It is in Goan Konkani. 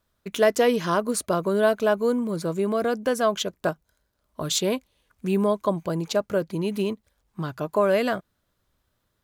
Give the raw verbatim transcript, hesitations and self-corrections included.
इस्पिटलाच्या ह्या घुसपागोंदळाक लागून म्हजो विमो रद्द जावंक शकता अशें विमो कंपनीच्या प्रतिनिधीन म्हाका कळयलां.